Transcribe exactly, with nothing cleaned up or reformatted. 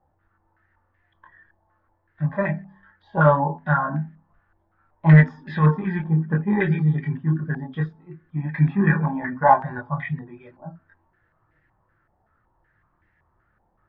Okay, so um, and it's so it's easy. The period is easy to compute because it just it, you compute it when you're dropping the function to begin with.